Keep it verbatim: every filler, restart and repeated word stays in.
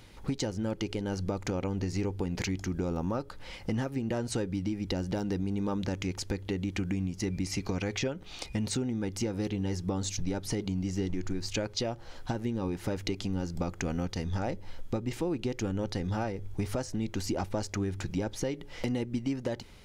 which has now taken us back to around the zero point three two dollar mark. And having done so, I believe it has done the minimum that we expected it to do in its A B C correction, and soon we might see a very nice bounce to the upside in this idiot wave structure, having our wave five taking us back to an all-time high. But before we get to an all-time high, we first need to see a first wave to the upside, and I believe that